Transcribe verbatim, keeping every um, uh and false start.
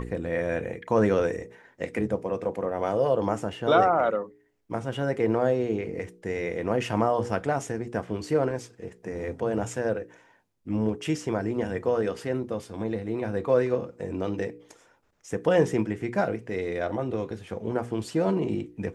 que leer eh, código de, escrito por otro programador, más allá de que, Claro, más allá de que no hay, este, no hay llamados a clases, ¿viste? A funciones, este, pueden hacer muchísimas líneas de código, cientos o miles de líneas de código, en donde se pueden simplificar, ¿viste? Armando, qué sé yo, una función y después